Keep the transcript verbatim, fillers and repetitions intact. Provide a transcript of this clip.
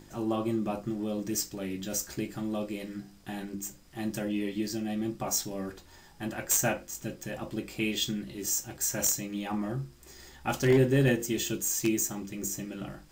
a login button will display. Just click on login and enter your username and password and accept that the application is accessing Yammer. After you did it, you should see something similar.